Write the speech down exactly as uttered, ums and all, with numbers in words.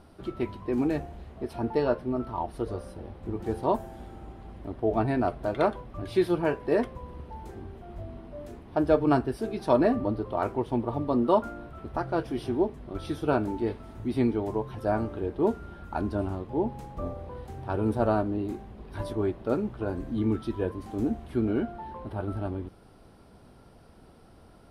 됐기 때문에 잔대 같은 건 다 없어졌어요. 이렇게 해서 보관해 놨다가 시술할 때 환자분한테 쓰기 전에 먼저 또 알코올 솜으로 한 번 더 닦아 주시고 시술하는 게 위생적으로 가장 그래도 안전하고 다른 사람이 가지고 있던 그런 이물질이라든지 또는 균을 다른 사람에게